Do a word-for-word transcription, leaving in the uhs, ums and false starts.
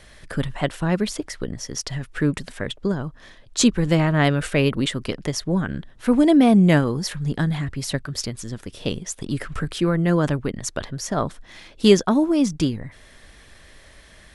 Could have had five or six witnesses to have proved the first blow. Cheaper than I am afraid we shall get this one. For when a man knows, from the unhappy circumstances of the case, that you can procure no other witness but himself, he is always dear.